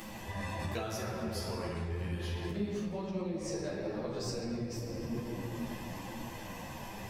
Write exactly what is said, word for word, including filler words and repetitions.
Gaziantepspor'a gönderilecek. Bir futbolcu olmayı hissederken hoca sevmeyi istedim.